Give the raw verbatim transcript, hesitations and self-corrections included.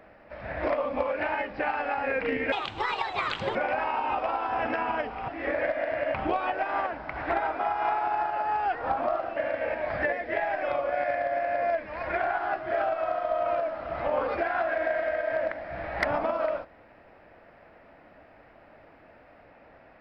Como la hinchada de Tigre. Habana y Guadalajara jamás. Te quiero ver campeón otra vez. Vamos.